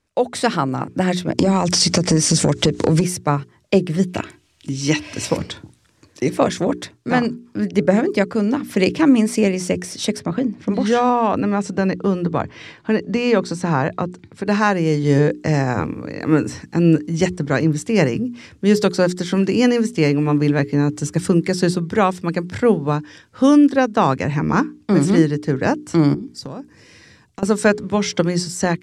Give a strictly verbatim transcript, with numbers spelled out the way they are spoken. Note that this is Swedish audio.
Också Hanna, det här som jag har alltid tyckt att det är så svårt typ att vispa äggvita. Jättesvårt. Det är för svårt. Men ja. Det behöver inte jag kunna. För det kan min serie sex köksmaskin från Bosch. Ja, nej men alltså den är underbar. Hörrni, det är ju också så här. Att, för det här är ju eh, en jättebra investering. Men just också eftersom det är en investering och man vill verkligen att det ska funka så är det så bra. För man kan prova hundra dagar hemma med mm. fri returrätt. Mm. Så. Alltså för att Bosch, de är så säkra